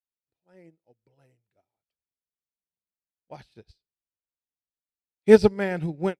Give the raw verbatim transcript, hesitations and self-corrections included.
complain or blame God. Watch this. Here's a man who went